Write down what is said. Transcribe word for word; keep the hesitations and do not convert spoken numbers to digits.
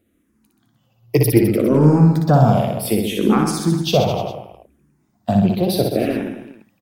It's been a long time since you last reached out, and because of that,